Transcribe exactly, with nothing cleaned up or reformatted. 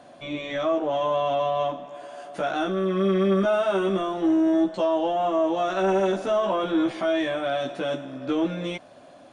يرى فأما من طغى وآثر الحياة الدنيا